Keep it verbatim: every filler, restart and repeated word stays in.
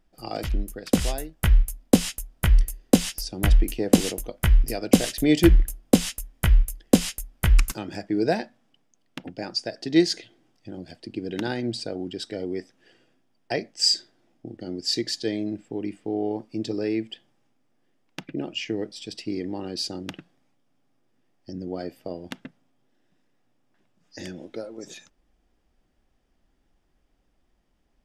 I can press play. So I must be careful that I've got the other tracks muted. I'm happy with that. I'll bounce that to disk, and I'll have to give it a name, so we'll just go with eighths. We'll go with sixteen forty-four interleaved. If you're not sure, it's just here, mono-summed, and the wave file. And we'll go with